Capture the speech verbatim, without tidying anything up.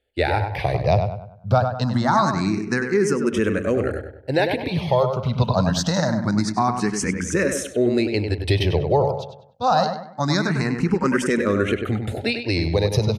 Yeah, kinda. But in reality, there is a legitimate owner. And that can be hard for people to understand when these objects exist only in the digital world. But, on the other hand, people understand ownership completely when it's in the